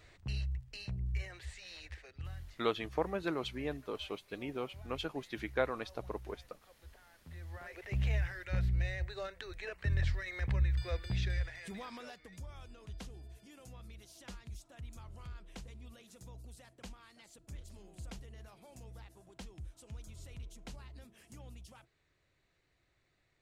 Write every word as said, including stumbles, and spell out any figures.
Los informes de los vientos sostenidos no se justificaron esta propuesta.